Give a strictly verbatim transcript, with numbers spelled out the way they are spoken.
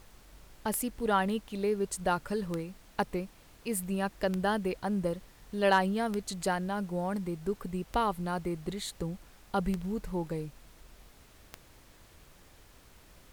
ਅਸੀਂ ਪੁਰਾਣੇ ਕਿਲ੍ਹੇ ਵਿੱਚ ਦਾਖ਼ਲ ਹੋਏ ਅਤੇ ਇਸ ਦੀਆਂ ਕੰਧਾਂ ਦੇ ਅੰਦਰ ਲੜਾਈਆਂ ਵਿੱਚ ਜਾਨਾਂ ਗੁਆਉਣ ਦੇ ਦੁੱਖ ਦੀ ਭਾਵਨਾ ਦੇ ਦ੍ਰਿਸ਼ ਤੋਂ ਅਭਿਭੂਤ ਹੋ ਗਏ।